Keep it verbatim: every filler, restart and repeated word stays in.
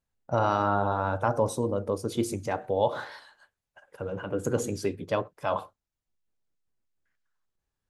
呃，大多数人都是去新加坡，可能他的这个薪水比较高。